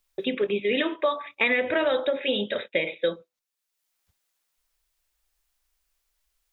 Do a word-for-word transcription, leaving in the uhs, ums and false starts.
tipo di sviluppo è nel prodotto finito stesso.